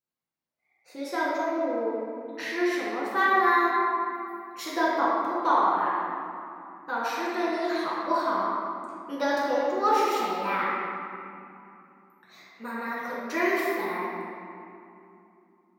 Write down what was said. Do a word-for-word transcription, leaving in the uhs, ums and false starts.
学校中午吃什么饭啦？吃得饱不饱啊？老师对你好不好？你的同桌是谁呀？妈妈可真烦。